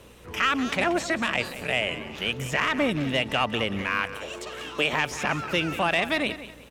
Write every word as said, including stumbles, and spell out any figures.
Come closer, my friend. Examine the goblin market. We have something for every